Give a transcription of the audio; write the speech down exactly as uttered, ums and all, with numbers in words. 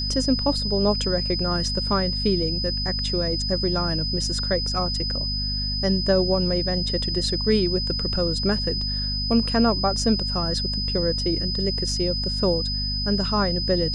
It is impossible not to recognise the fine feeling that actuates every line of Missus Craik's article, and though one may venture to disagree with the proposed method, one cannot but sympathise with the purity and delicacy of the thought and the high nobility